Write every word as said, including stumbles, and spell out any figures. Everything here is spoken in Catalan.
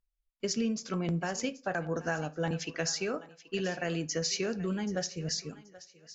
És l'instrument bàsic per abordar la planificació i la realització d'una investigació.